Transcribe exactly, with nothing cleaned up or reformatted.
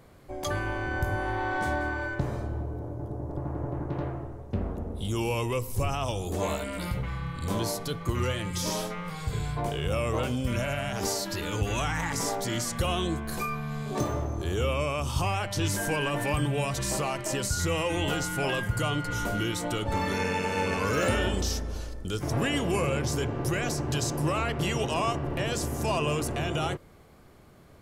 You're a foul one, Mister Grinch. You're a nasty, nasty skunk. Your heart is full of unwashed socks. Your soul is full of gunk, Mister Grinch. The three words that best describe you are as follows, and I